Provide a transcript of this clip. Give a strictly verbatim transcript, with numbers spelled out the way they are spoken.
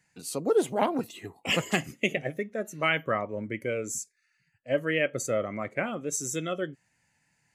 So what is wrong with you? I think that's my problem, because every episode I'm like, oh, this is another